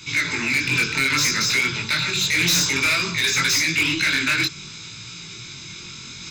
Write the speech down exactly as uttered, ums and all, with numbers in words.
Con aumento de pruebas y rastreo de contagios, hemos acordado el establecimiento de un calendario